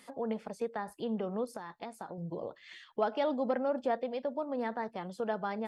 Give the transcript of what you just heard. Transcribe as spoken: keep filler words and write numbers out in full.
Universitas Indonesia Esa Unggul. Wakil Gubernur Jatim itu pun menyatakan sudah banyak